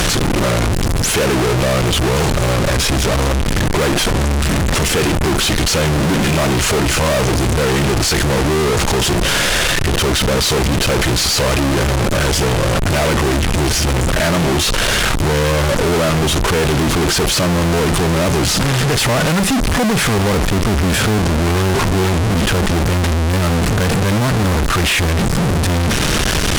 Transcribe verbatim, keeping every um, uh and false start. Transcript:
some uh, fairly well known as well, uh, as his other great prophetic books, you could say, written in nineteen forty-five at the very end of the Second World War. Of course, it, it talks about a sort of utopian society uh, as a, an allegory with uh, animals, where all animals are created equal except some are more equal than others. That's right, and I think probably for a lot of people who've heard the word, word utopia being around, they, they might not appreciate the